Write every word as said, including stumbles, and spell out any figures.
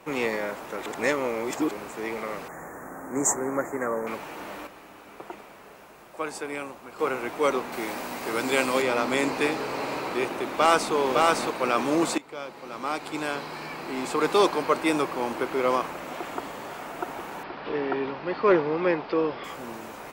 Ni hasta tenemos y como se diga, no, ni se lo imaginaba uno. ¿Cuáles serían los mejores recuerdos que, que vendrían hoy a la mente de este paso, paso con la música, con la máquina y sobre todo compartiendo con Pepe Gramajo? Eh, los mejores momentos